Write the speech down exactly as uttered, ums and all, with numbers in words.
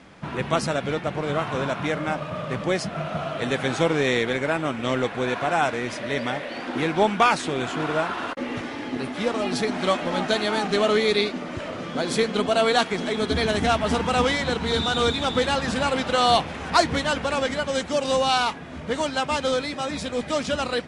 Le pasa la pelota por debajo de la pierna. Después el defensor de Belgrano no lo puede parar, es Lema. Y el bombazo de zurda. De izquierda al centro, momentáneamente Barbieri. Va el centro para Velázquez, ahí lo tenés, la dejaba pasar para Bieler, pide en mano de Lima, penal, dice el árbitro. Hay penal para Belgrano de Córdoba. Pegó en la mano de Lima, dice Lustó, ya la repite.